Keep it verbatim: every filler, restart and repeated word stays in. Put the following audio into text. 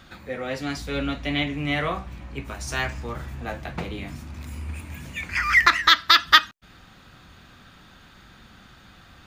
Pero es más feo no tener dinero y pasar por la taquería.